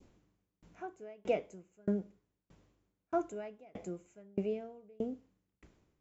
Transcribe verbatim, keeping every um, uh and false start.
How do I get to Fern How do I get to Fernvale Link?